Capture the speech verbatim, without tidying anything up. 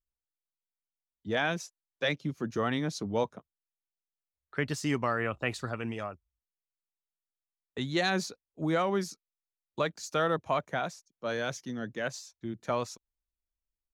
Yaz, thank you for joining us and welcome. Great to see you, Mario. Thanks for having me on. Yaz, we always like to start our podcast by asking our guests to tell us